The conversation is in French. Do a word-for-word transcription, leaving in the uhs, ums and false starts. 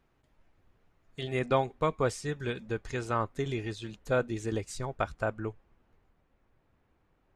Il n'est donc pas possible de présenter les résultats des élections par tableau.